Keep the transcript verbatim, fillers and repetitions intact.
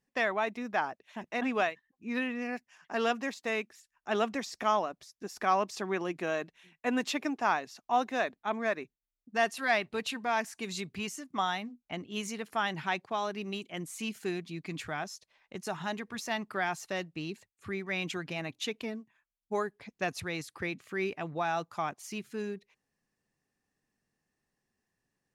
there. Why do that? Anyway, you, I love their steaks. I love their scallops. The scallops are really good. And the chicken thighs, all good. I'm ready. That's right. ButcherBox gives you peace of mind and easy to find high quality meat and seafood you can trust. It's one hundred percent grass-fed beef, free-range organic chicken, pork that's raised crate-free, and wild-caught seafood.